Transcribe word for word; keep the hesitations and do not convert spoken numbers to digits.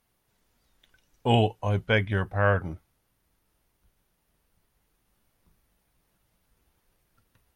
Oh, I beg your pardon.